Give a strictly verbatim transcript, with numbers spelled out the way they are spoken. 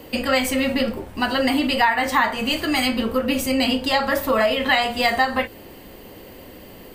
एक वैसे भी बिल्कुल मतलब नहीं बिगाड़ना चाहती थी, तो मैंने बिल्कुल भी इसे नहीं किया, बस थोड़ा ही ट्राई किया था। बट